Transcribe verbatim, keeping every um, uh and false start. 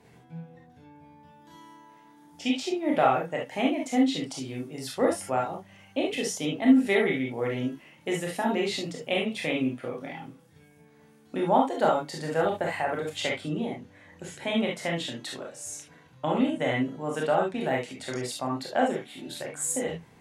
Teaching your dog that paying attention to you is worthwhile, interesting, and very rewarding is the foundation to any training program. We want the dog to develop the habit of checking in, of paying attention to us. Only then will the dog be likely to respond to other cues like sit,